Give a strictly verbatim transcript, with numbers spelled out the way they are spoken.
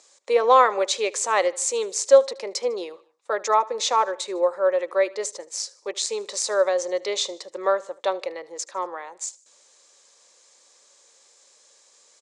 The alarm which he excited seemed still to continue, for a dropping shot or two were heard at a great distance, which seemed to serve as an addition to the mirth of Duncan and his comrades.